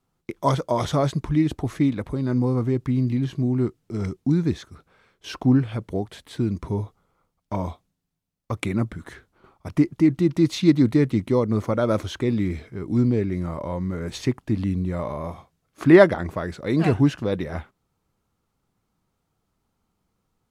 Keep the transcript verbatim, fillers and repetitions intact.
og, og så også en politisk profil, der på en eller anden måde var ved at blive en lille smule øh, udvisket, skulle have brugt tiden på at, at genopbygge. Og det, det, det, det siger de jo, det har de gjort noget for. Der har været forskellige øh, udmeldinger om øh, sigtelinjer, og flere gange faktisk, og ingen ja. kan huske, hvad det er.